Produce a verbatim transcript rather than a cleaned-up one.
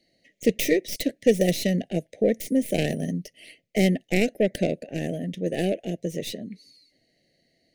The troops took possession of Portsmouth Island and Ocracoke Island without opposition.